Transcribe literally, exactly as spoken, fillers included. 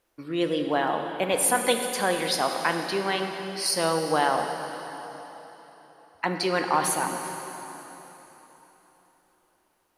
really well. And it's something to tell yourself, I'm doing so well. I'm doing awesome.